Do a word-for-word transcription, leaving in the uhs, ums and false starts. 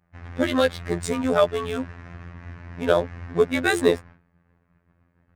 pretty much continue helping you, you know, with your business.